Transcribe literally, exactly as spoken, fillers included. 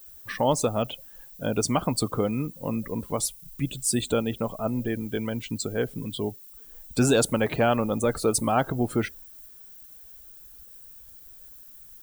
Chance hat, äh, das machen zu können und, und was bietet sich da nicht noch an, den, den Menschen zu helfen und so. Das ist erstmal der Kern und dann sagst du als Marke, wofür